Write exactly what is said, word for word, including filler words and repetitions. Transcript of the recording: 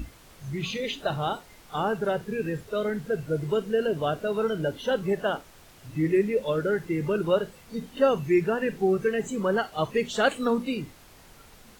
विशेषतः आज रात्री रेस्टॉरंटचं गजबजलेलं वातावरण लक्षात घेता दिलेली ऑर्डर टेबलवर इतक्या वेगाने पोहोचण्याची मला अपेक्षाच नव्हती.